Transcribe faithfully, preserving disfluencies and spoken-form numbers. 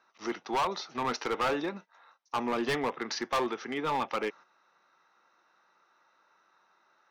virtuals només treballen amb la llengua principal definida en l'aparell.